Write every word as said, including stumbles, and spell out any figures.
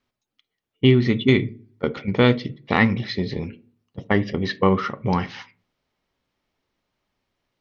He was a Jew, but converted to Anglicanism, the faith of his Welsh wife.